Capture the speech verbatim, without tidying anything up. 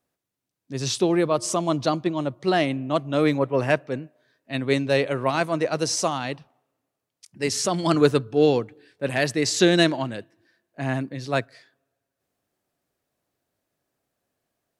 There's a story about someone jumping on a plane, not knowing what will happen, and when they arrive on the other side, there's someone with a board that has their surname on it, and it's like,